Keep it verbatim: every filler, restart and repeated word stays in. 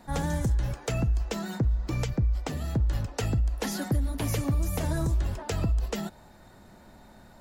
Acho que não tem solução.